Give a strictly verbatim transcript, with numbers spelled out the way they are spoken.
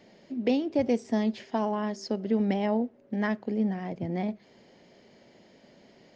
Bem interessante falar sobre o mel na culinária, né?